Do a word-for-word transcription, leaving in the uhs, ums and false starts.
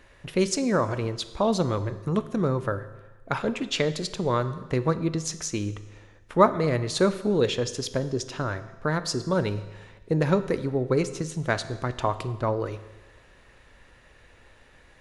Facing your audience, pause a moment and look them over. A hundred chances to one, they want you to succeed. For what man is so foolish as to spend his time, perhaps his money, in the hope that you will waste his investment by talking dully?